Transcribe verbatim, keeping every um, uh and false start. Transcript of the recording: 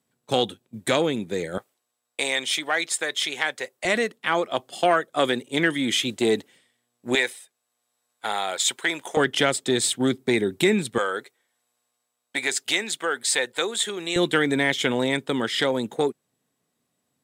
called Going There. And she writes that she had to edit out a part of an interview she did with uh, Supreme Court Justice Ruth Bader Ginsburg, because Ginsburg said those who kneel during the national anthem are showing, quote,